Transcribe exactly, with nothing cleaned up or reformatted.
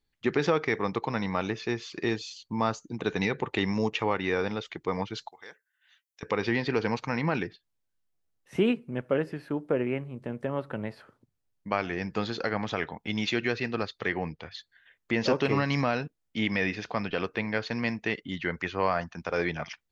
Yo pensaba que de pronto con animales es, es más entretenido porque hay mucha variedad en las que podemos escoger. ¿Te parece bien si lo hacemos con animales? Sí, me parece súper bien. Intentemos con eso. Vale, entonces hagamos algo. Inicio yo haciendo las preguntas. Piensa tú Ok, en un animal y me dices cuando ya lo tengas en mente y yo empiezo a intentar adivinarlo.